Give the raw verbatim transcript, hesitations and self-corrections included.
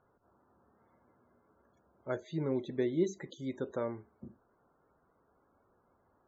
Афина, у тебя есть какие-то там...